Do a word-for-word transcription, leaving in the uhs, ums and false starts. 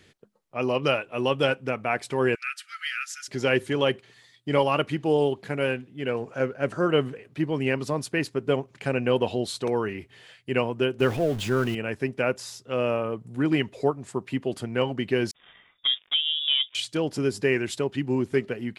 I love that. I love that, that backstory. And that's why we asked this, because I feel like, you know, a lot of people kind of, you know, have, have heard of people in the Amazon space, but don't kind of know the whole story, you know, the, their whole journey. And I think that's uh, really important for people to know, because still to this day, there's still people who think that you